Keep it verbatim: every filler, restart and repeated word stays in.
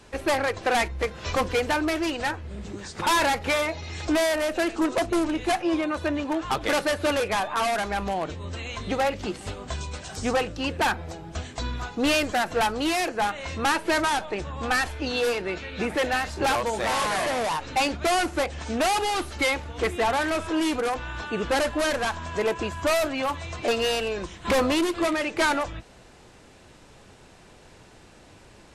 se retracte con Kendall Medina para que le dé esa disculpa pública y ella no esté en ningún okay. proceso legal. Ahora, mi amor, Yubelquita, Yubelquita, mientras la mierda más se bate, más hiede, dice Nash la abogada. Entonces, no busque que se abran los libros, y tú te recuerdas del episodio en el Dominico Americano